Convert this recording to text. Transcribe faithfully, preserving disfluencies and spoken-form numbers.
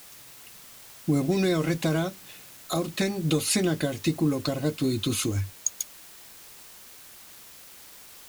Webgune horretara aurten dozenaka artikulu kargatu dituzue.